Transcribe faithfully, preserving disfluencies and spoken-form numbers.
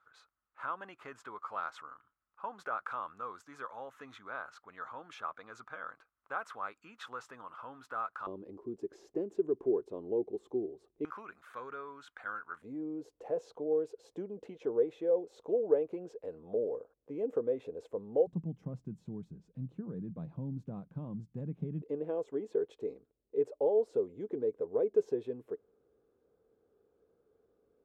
How many kids to a classroom? Homes dot com knows these are all things you ask when you're home shopping as a parent. That's why each listing on Homes dot com includes extensive reports on local schools, including photos, parent reviews, test scores, student-teacher ratio, school rankings, and more. The information is from multiple trusted sources and curated by Homes dot com's dedicated in-house research team. It's all so you can make the right decision for